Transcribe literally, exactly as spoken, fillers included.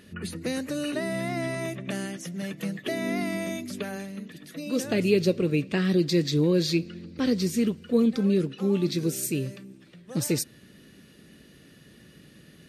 Gostaria de aproveitar o dia de hoje para dizer o quanto me orgulho de você. Não sei se